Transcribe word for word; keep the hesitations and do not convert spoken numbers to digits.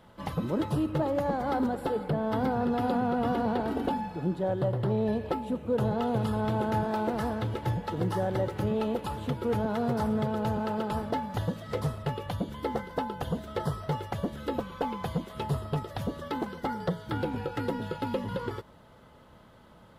मुर्गी पया मसदाना तुंजा लगे शुक्राना तुंजा लगे शुक्राना